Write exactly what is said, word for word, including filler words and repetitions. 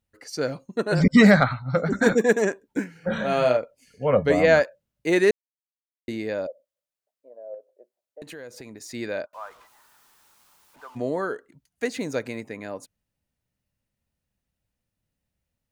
So yeah. uh, what a but bummer. Yeah, it is the uh, you know it's interesting to see that like the more fishing's like anything else.